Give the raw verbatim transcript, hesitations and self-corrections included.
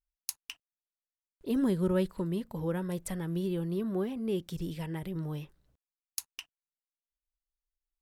ĩmwe igũrũ wa ikũmi kũhũra maita na mirioni ĩmwe nĩ ngiri igana rĩmwe.